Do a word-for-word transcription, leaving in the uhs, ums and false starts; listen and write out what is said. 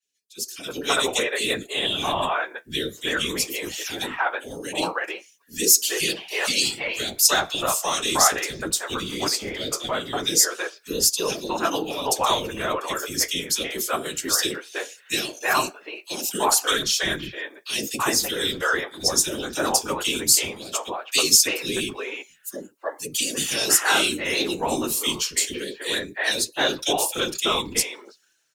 just kind of a way to get in, in on their games if you haven't already. already. This campaign wraps up on Friday, September twenty-eighth, so by the time you hear this, you'll still have a little while to go in order to pick these games up if you're interested. Now, the author expansion, I think is very important, because I don't go into the game so much, but basically, the game has a roll and move feature to it, and as all good field games,